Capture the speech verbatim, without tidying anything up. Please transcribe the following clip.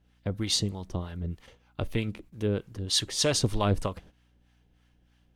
every single time. And I think the the success of LiveTalk